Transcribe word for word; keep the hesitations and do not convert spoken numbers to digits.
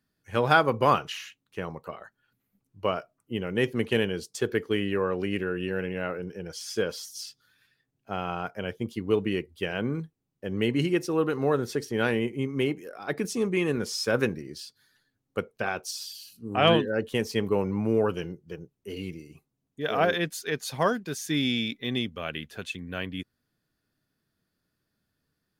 he'll have a bunch, Cale Makar. But, you know, Nathan MacKinnon is typically your leader year in and year out in, in assists. Uh, and I think he will be again. And maybe he gets a little bit more than sixty-nine. He, he maybe I could see him being in the seventies, but that's I, don't, I can't see him going more than than eighty. Yeah, I, it's it's hard to see anybody touching ninety.